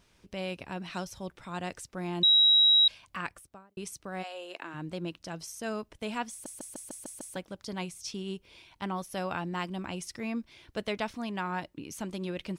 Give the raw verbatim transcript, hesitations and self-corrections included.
big um, household products brand, Axe body spray. Um, they make Dove soap. They have s- s- s- like Lipton iced tea and also uh, Magnum ice cream, but they're definitely not something you would consider